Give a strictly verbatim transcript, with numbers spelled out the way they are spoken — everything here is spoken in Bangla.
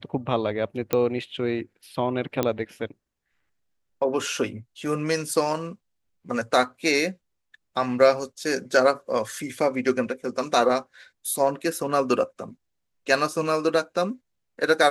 তো খুব ভালো লাগে। আপনি তো নিশ্চয়ই সনের খেলা দেখছেন। অবশ্যই হিউনমিন সন, মানে তাকে আমরা হচ্ছে যারা ফিফা ভিডিও গেমটা খেলতাম তারা সনকে সোনালদো ডাকতাম। কেন সোনালদো ডাকতাম? এটা